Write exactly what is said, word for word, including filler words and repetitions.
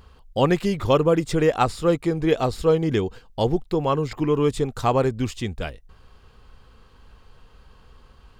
অনেকেই ঘরবাড়ি ছেড়ে আশ্রয়কেন্দ্রে আশ্রয় নিলেও অভুক্ত মানুষগুলো রয়েছেন খাবারের দুশ্চিন্তায়